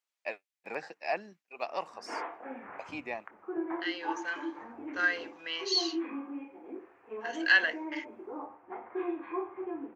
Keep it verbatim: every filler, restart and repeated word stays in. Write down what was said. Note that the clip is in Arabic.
الرخ اقل يبقى ارخص اكيد يعني. ايوه صح. طيب ماشي، هسألك